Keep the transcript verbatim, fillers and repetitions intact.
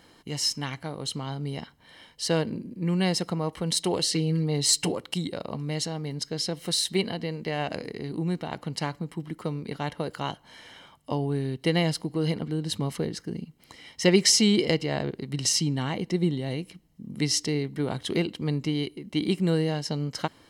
Jeg snakker også meget mere. Så nu når jeg så kommer op på en stor scene med stort gear og masser af mennesker, så forsvinder den der øh, umiddelbare kontakt med publikum i ret høj grad. Og øh, den er jeg sgu gået hen og blevet lidt småforelsket i. Så jeg vil ikke sige, at jeg vil sige nej. Det vil jeg ikke, hvis det blev aktuelt. Men det, det er ikke noget, jeg sådan træ-